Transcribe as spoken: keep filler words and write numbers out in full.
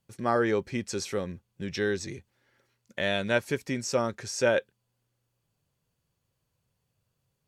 with Mario Pizzas from New Jersey. And that fifteen song cassette